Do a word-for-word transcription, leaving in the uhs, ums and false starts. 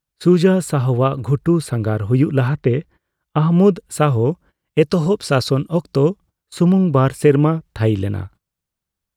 ᱥᱩᱡᱟ ᱥᱟᱦᱚᱣᱟᱜ ᱜᱷᱩᱴᱩ ᱥᱟᱸᱜᱷᱟᱨ ᱦᱩᱭᱩᱜ ᱞᱟᱦᱟᱛᱮ ᱟᱦᱚᱢᱚᱫ ᱥᱟᱦᱚ ᱮᱛᱚᱦᱚᱵ ᱥᱟᱥᱚᱱ ᱚᱠᱛᱚ ᱥᱩᱢᱩᱝ ᱵᱟᱨ ᱥᱮᱨᱢᱟ ᱛᱷᱟᱭᱤ ᱞᱮᱱᱟ ᱾